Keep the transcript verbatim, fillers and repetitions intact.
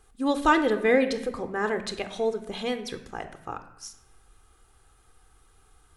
"You will find it a very difficult matter to get hold of the hens," replied the fox.